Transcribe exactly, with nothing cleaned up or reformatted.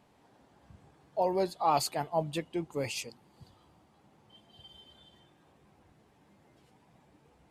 Always ask an objective question.